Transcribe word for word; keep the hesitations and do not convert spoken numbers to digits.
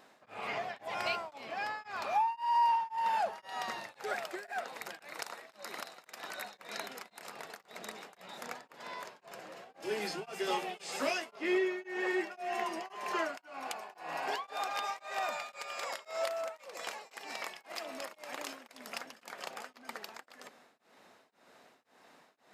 Please welcome Strikey the Wonder Dog.